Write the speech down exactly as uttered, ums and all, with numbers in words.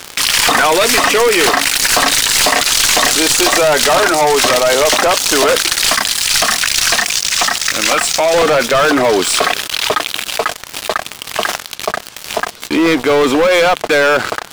Now let me show you. This is a garden hose that I hooked up to it. And let's follow that garden hose. See, it goes way up there